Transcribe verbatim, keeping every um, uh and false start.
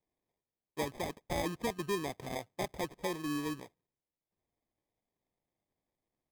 So it's like, uh, you can't be doing that, pal. That part's totally illegal.